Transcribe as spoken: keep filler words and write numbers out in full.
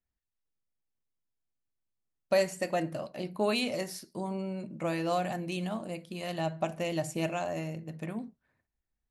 Pues te cuento, el cuy es un roedor andino de aquí de la parte de la sierra de, de Perú.